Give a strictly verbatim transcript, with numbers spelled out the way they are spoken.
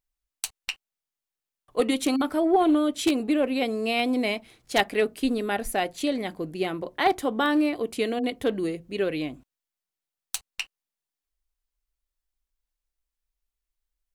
Odiochieng' ma kawuono chieng' biro rieny ng'enyne chakre okinyi mar saa achiel nyaka odhiambo, aeto bang'e otieno to dwe biro rieny.